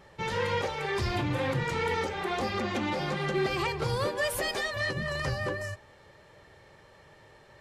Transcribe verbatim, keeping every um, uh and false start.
महबूब सनम